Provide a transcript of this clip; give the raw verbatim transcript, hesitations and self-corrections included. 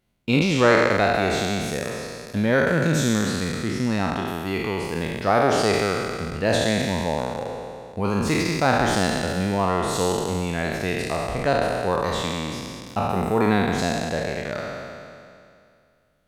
Any right about sales, American consumers have increasingly opted for vehicles that make drivers safer and pedestrians more vulnerable. More than sixty-five percent of new autos sold in the United States are pickups or S U Vs, up from forty-nine percent a decade ago.